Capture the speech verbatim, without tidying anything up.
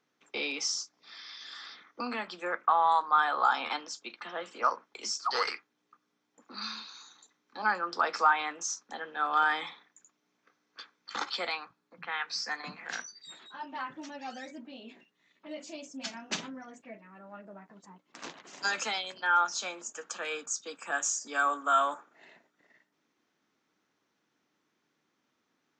face. I'm gonna give her all my lions because I feel it's today. And I don't like lions. I don't know why. I'm kidding. Okay, I'm sending her. I'm back. Oh my god, there's a bee. And it chased me, and I'm, I'm really scared now. I don't want to go back outside. Okay, now change the traits because YOLO.